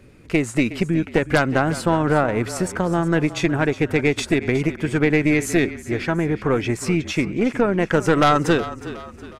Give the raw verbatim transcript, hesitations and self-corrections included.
Merkezli iki büyük depremden sonra evsiz kalanlar için harekete geçti. Beylikdüzü Belediyesi yaşam evi projesi için ilk örnek hazırlandı.